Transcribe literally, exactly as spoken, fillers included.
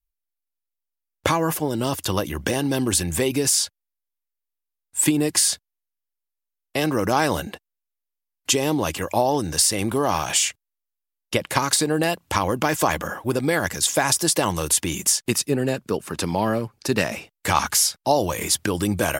Powerful enough to let your band members in Vegas, Phoenix, and Rhode Island jam like you're all in the same garage. Get Cox Internet powered by fiber with America's fastest download speeds. It's internet built for tomorrow, today. Cox, always building better.